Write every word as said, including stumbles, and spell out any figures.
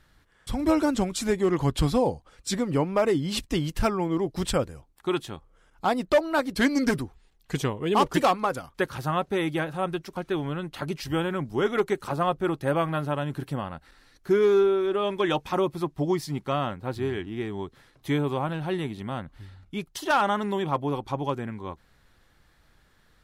성별 간 정치 대결을 거쳐서 지금 연말에 이십 대 이탈론으로 구체화돼요. 그렇죠. 아니 떡락이 됐는데도. 그죠. 왜냐면 앞뒤가 그, 안 맞아. 그때 가상화폐 얘기 사람들 쭉 할 때 보면은 자기 주변에는 왜 그렇게 가상화폐로 대박난 사람이 그렇게 많아. 그런 걸 옆 바로 옆에서 보고 있으니까 사실 이게 뭐 뒤에서도 할, 할 얘기지만 이 투자 안 하는 놈이 바보가 바보가 되는 거 같고.